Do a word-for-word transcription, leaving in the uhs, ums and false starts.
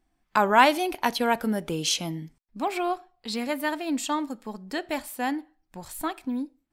Arriving at your accommodation. Bonjour, j'ai réservé une chambre pour deux personnes pour cinq nuits